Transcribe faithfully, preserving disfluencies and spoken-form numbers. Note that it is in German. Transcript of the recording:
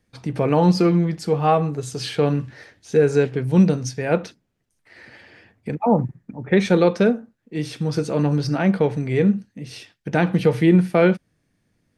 die Balance irgendwie zu haben, das ist schon sehr, sehr bewundernswert. Genau. Okay, Charlotte, ich muss jetzt auch noch ein bisschen einkaufen gehen. Ich bedanke mich auf jeden Fall